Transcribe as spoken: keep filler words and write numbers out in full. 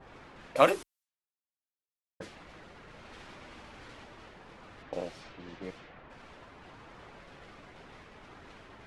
あれ？あ、すげえ。